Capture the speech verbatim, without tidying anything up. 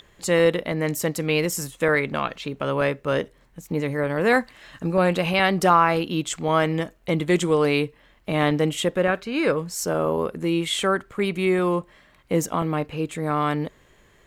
and then sent to me. This is very not cheap, by the way, but that's neither here nor there. I'm going to hand dye each one individually and then ship it out to you. So the shirt preview is on my Patreon.